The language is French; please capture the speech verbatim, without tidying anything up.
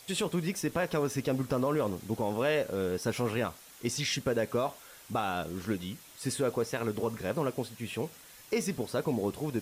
J'ai surtout dit que c'est pas qu'un, c'est qu'un bulletin dans l'urne, donc en vrai, euh, ça change rien. Et si je suis pas d'accord, bah je le dis, c'est ce à quoi sert le droit de grève dans la Constitution, et c'est pour ça qu'on me retrouve depuis